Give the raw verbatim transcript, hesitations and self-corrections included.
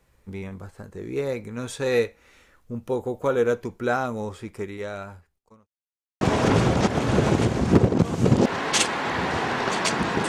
Bien, bastante bien. No sé un poco cuál era tu plan o si querías...